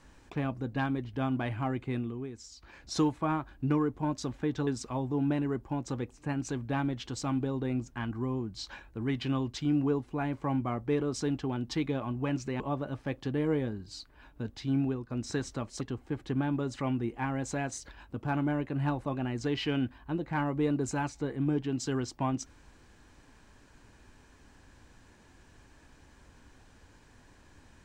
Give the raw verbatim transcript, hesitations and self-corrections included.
clear up the damage done by Hurricane Luis. So far, no reports of fatalities, although many reports of extensive damage to some buildings and roads. The regional team will fly from Barbados into Antigua on Wednesday and other affected areas. The team will consist of sixty to fifty members from the R S S, the Pan American Health Organization, and the Caribbean Disaster Emergency Response.